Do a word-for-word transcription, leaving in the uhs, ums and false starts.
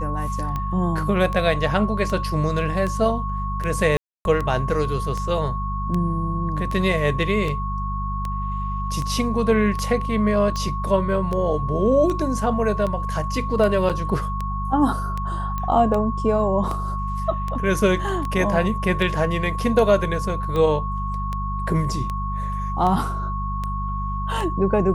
맞아. 어. 그걸 갖다가 이제 한국에서 주문을 해서 그래서 애들 걸 만들어줬었어. 음. 그랬더니 애들이 지 친구들 책이며 지 거며 뭐 모든 사물에다 막 다 찍고 다녀가지고. 아, 아 너무 귀여워. 그래서 걔 어. 다니, 걔들 다니는 킨더가든에서 그거 금지. 아 누가 누가